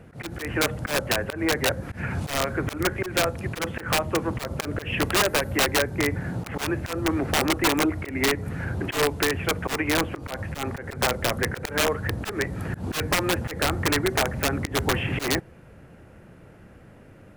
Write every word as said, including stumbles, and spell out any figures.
की पेशरफ्त का जायजा लिया गया। ज़ुल्फ़िकार आज़ाद की तरफ से खासतौर पर पाकिस्तान का शुक्रिया अदा किया गया कि अफगानिस्तान में मुफाहमती अमल के लिए जो पेशरफ्त हो रही है उसमें पाकिस्तान का किरदार काबिल कदर है और खित्ते में इस्तेहकाम के लिए भी पाकिस्तान की जो कोशिशें हैं